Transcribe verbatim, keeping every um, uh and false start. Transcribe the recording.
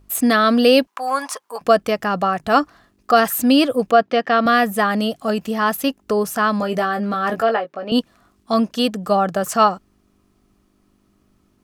Yes नामले पुन्च उपत्यकाबाट काश्मीर उपत्यकामा जाने ऐतिहासिक तोसा मैदान मार्गलाई पनि अङ्कित गर्दछ।